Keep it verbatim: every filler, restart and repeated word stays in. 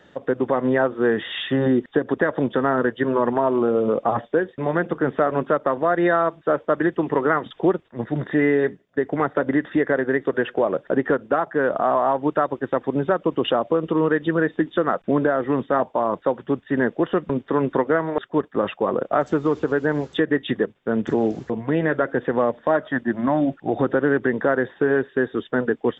Pe după amiază și se putea funcționa în regim normal astăzi. În momentul când s-a anunțat avaria, s-a stabilit un program scurt în funcție de cum a stabilit fiecare director de școală. Adică dacă a avut apă, că s-a furnizat totuși apă într-un regim restricționat. Unde a ajuns apa, s-au putut ține cursuri într-un program scurt la școală. Astăzi o să vedem ce decidem. Pentru mâine, dacă se va face din nou o hotărâre prin care să se suspende cursul.